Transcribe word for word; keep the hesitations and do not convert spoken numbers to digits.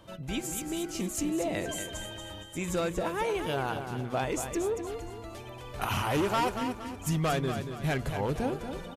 Dieses Mädchen Celeste, sie sollte heiraten, weißt du? Heiraten? Sie meinen Herrn Krauter?